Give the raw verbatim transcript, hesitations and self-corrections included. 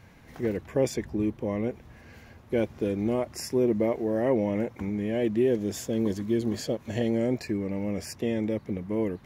We got a Prusik loop on it. Got the knot slid about where I want it, and the idea of this thing is it gives me something to hang on to when I want to stand up in the boat or